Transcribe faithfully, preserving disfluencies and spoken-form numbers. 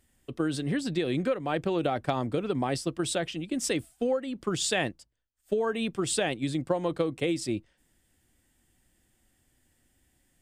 Slippers. And here's the deal. You can go to my pillow dot com, go to the My Slippers section. You can save forty percent, forty percent using promo code Casey.